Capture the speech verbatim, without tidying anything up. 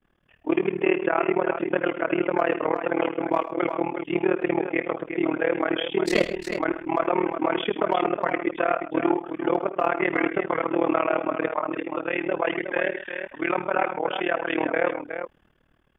ഗുരുവിന്റെ ജാതിമത ചിന്തകൾക്ക് അതീതമായ പ്രവർത്തനങ്ങൾക്കും വാക്കുകൾക്കും ജീവിതത്തിനുമൊക്കെ പ്രസക്തിയുണ്ട്. മനുഷ്യന്റെ മതം മനുഷ്യത്വമാണെന്ന് പഠിപ്പിച്ച ഗുരു ലോകത്താകെ വെളിച്ചം പകർന്നുവെന്നാണ് മന്ത്രി പറഞ്ഞിരിക്കുന്നത്. ഇന്ന് വൈകിട്ട് വിളംബര ഘോഷയാത്രയുണ്ട്.